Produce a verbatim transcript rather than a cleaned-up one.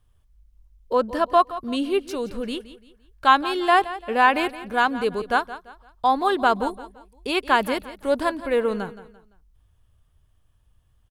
অধ্যাপক মিহির চৌধুরী, কামিল্যার রাঢ়ের গ্রামদেবতা, অমলবাবু এ কাজের প্রধান প্রেরণা।